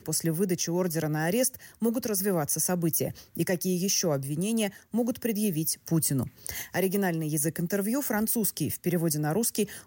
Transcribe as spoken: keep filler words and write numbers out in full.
после выдачи ордера на арест могут развиваться события и какие еще обвинения могут предъявить Путину. Оригинальный язык интервью французский. В переводе на русский